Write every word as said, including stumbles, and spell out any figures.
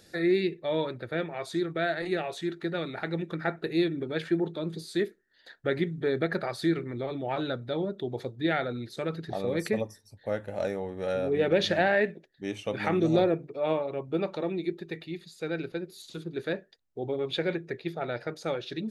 ايه اه انت فاهم، عصير بقى، اي عصير كده ولا حاجه، ممكن حتى ايه ما بيبقاش فيه برتقال في الصيف، بجيب باكت عصير من اللي هو المعلب دوت وبفضيه على سلطه على الفواكه. سلطة الفواكه، أيوة، بيبقى ويا باشا بي... قاعد، بيشرب الحمد لله منها. رب اه ربنا كرمني، جبت تكييف السنه اللي فاتت، الصيف اللي فات، وببقى مشغل التكييف على خمسة وعشرين